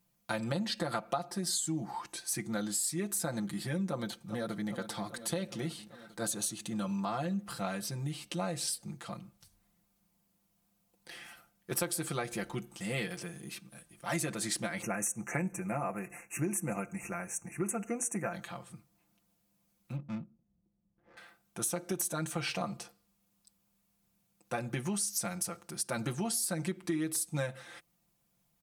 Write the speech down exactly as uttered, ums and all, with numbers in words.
Ein Mensch, der Rabatte sucht, signalisiert seinem Gehirn damit mehr oder weniger tagtäglich, dass er sich die normalen Preise nicht leisten kann. Jetzt sagst du vielleicht, ja gut, nee, ich, ich weiß ja, dass ich es mir eigentlich leisten könnte, ne? Aber ich will es mir halt nicht leisten. Ich will es halt günstiger einkaufen. Das sagt jetzt dein Verstand. Dein Bewusstsein sagt es. Dein Bewusstsein gibt dir jetzt eine